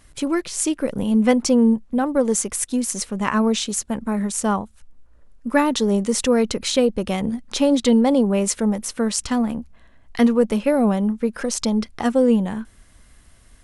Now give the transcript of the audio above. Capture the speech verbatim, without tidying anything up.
She worked secretly, inventing numberless excuses for the hours she spent by herself. Gradually, the story took shape again, changed in many ways from its first telling, and with the heroine rechristened Evelina.